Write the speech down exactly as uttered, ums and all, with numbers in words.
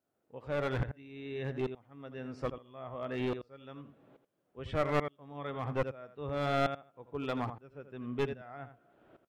وخير الهدي هدي محمد صلى الله عليه وسلم وشر الأمور محدثاتها وكل محدثة بدعة